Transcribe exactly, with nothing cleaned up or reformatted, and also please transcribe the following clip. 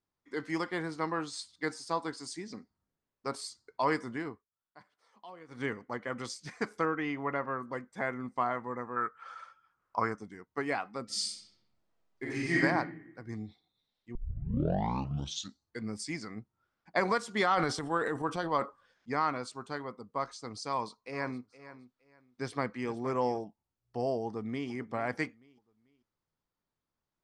if you look at his numbers against the Celtics this season, that's all you have to do. All you have to do. Like, I'm just thirty, whatever, like ten and five, whatever. All you have to do. But yeah, that's if you do that, I mean, you in the season. And let's be honest, if we're if we're talking about Giannis, we're talking about the Bucks themselves, and and and this might be a little bold of me, but I think